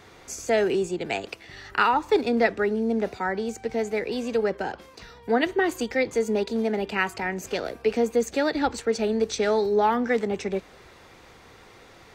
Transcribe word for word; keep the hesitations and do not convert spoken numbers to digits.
So easy to make. I often end up bringing them to parties because they're easy to whip up. One of my secrets is making them in a cast iron skillet because the skillet helps retain the chill longer than a traditional